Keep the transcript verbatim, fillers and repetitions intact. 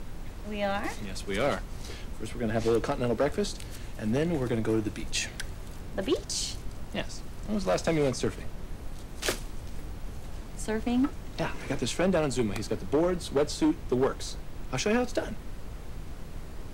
We are? Yes, we are. First, we're going to have a little continental breakfast, and then we're going to go to the beach. The beach? Yes. When was the last time you went surfing? Surfing? Yeah, I got this friend down in Zuma. He's got the boards, wetsuit, the works. I'll show you how it's done.